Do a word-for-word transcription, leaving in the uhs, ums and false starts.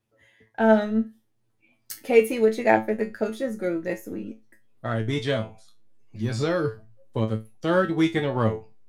Um, K T, what you got for the coaches group this week? All right, B Jones. Yes, sir. For the third week in a row,